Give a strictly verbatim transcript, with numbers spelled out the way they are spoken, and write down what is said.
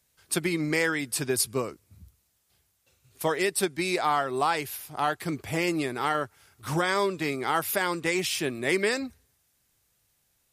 to be married to this book, for it to be our life, our companion, our grounding, our foundation. Amen?